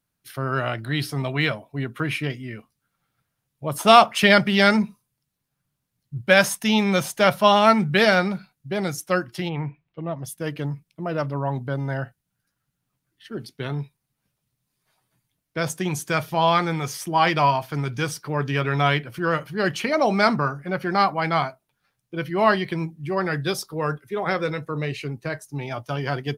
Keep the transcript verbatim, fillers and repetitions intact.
for uh, greasing the wheel. We appreciate you. What's up, champion? Besting the Stefan. Ben. Ben is thirteen, if I'm not mistaken. I might have the wrong Ben there. Sure, it's Ben. Besting Stefan in the slide off in the Discord the other night. If you're a, if you're a channel member, and if you're not, why not? But if you are, you can join our Discord. If you don't have that information, text me. I'll tell you how to get